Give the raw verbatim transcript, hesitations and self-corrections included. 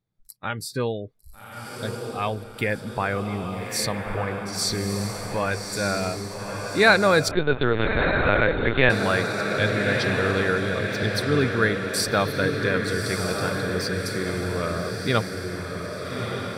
I'm still... I, I'll get Biomutant at some point soon, but, uh... yeah, no, it's good that they're like that. Again, like, as we mentioned earlier, you know, it's, it's really great stuff that devs are taking the time to listen to, uh, you know,